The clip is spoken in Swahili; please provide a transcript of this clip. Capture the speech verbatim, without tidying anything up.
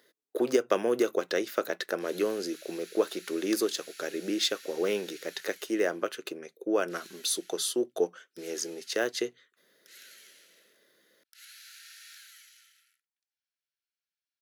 Kuja pamoja kwa taifa katika majonzi kumekuwa kitulizo cha kukaribisha kwa wengi katika kile ambacho kimekuwa na msukosuko miezi michache.